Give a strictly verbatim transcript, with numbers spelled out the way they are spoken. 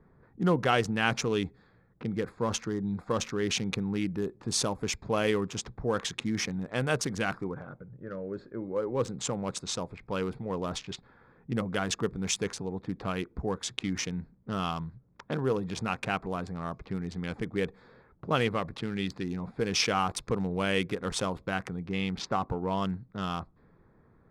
you know, guys naturally can get frustrated, and frustration can lead to, to selfish play or just to poor execution. And that's exactly what happened. You know, it, was, it, it wasn't so much the selfish play. It was more or less just, you know, guys gripping their sticks a little too tight, poor execution, um, and really just not capitalizing on our opportunities. I mean, I think we had plenty of opportunities to, you know, finish shots, put them away, get ourselves back in the game, stop a run. Uh,